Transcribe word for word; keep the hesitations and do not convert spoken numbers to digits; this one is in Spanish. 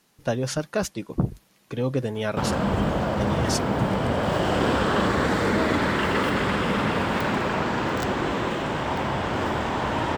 comentario sarcástico. Creo que tenía razón. Tenía éxito.